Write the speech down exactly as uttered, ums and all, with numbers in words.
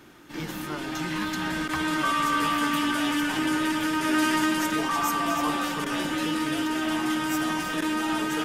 If uh, do you have time to